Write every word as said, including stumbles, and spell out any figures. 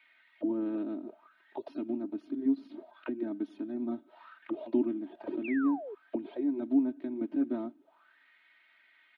وقدس أبونا باسيليوس رجع بالسلامة لحضور الاحتفالية، والحقيقة إن أبونا كان متابع